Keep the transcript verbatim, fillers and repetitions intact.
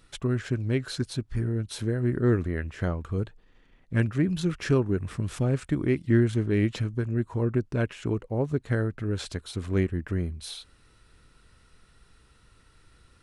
Distortion makes its appearance very early in childhood, and dreams of children from five to eight years of age have been recorded that showed all the characteristics of later dreams.